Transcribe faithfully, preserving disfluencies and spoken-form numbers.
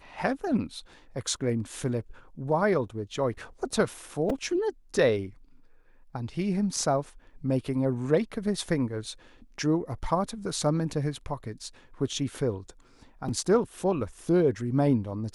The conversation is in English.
"Heavens!" exclaimed Philip, wild with joy. "What a fortunate day!" And he himself, making a rake of his fingers, drew a part of the sum into his pockets, which he filled, and still full a third remained on the